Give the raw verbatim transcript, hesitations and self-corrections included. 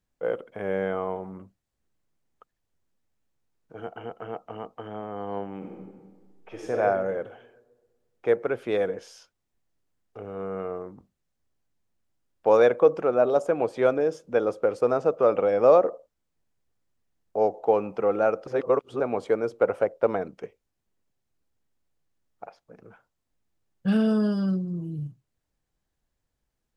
A ver, eh, um, ajá, ajá, ajá, ajá, ajá, um, ¿qué será? A ver, ¿qué prefieres? Um, ¿poder controlar las emociones de las personas a tu alrededor o controlar tus tus emociones perfectamente? Ah, bueno. Mm,